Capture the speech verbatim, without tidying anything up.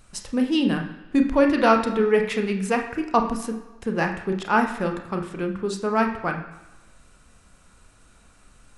Mister Mahina, who pointed out a direction exactly opposite to that which I felt confident was the right one.